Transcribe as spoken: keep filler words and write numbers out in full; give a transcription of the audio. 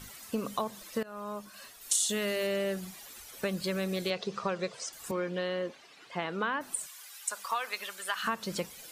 im o to, czy będziemy mieli jakikolwiek wspólny temat, cokolwiek, żeby zahaczyć jak